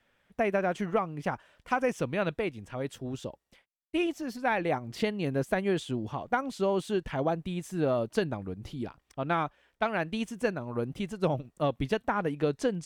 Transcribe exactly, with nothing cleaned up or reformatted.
带大家去 run 一下他在什么样的背景才会出手。第一次是在两千年的三月十五号，当时候是台湾第一次的政党轮替啦。啊，那当然第一次政党轮替这种呃比较大的一个政